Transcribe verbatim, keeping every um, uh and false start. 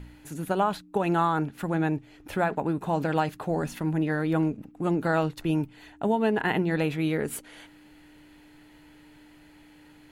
So there's a lot going on for women throughout what we would call their life course, from when you're a young young girl to being a woman and in your later years.